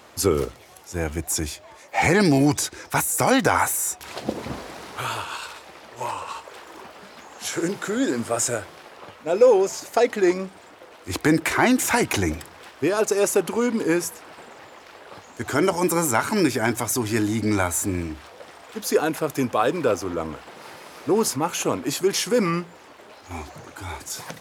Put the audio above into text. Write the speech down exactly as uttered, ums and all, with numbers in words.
So. Sehr witzig. Helmut, was soll das? Wow. Schön kühl im Wasser. Na los, Feigling. Ich bin kein Feigling. Wer als erster drüben ist. Wir können doch unsere Sachen nicht einfach so hier liegen lassen. Gib sie einfach den beiden da so lange. Los, mach schon. Ich will schwimmen. Oh Gott.